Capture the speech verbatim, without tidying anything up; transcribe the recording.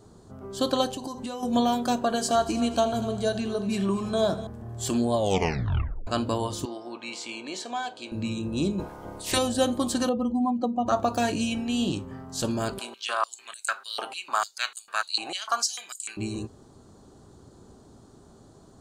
Setelah cukup jauh melangkah, pada saat ini tanah menjadi lebih lunak. Semua orang akan bahwa suhu di sini semakin dingin. Xiaozan pun segera bergumam, tempat apakah ini? Semakin jauh mereka pergi, maka tempat ini akan semakin dingin.